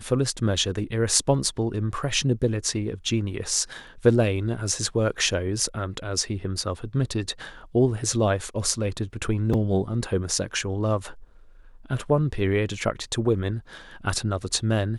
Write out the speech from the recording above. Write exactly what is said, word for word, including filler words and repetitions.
fullest measure the irresponsible impressionability of genius. Verlaine, as his work shows, and as he himself admitted, all his life oscillated between normal and homosexual love. At one period attracted to women, at another to men,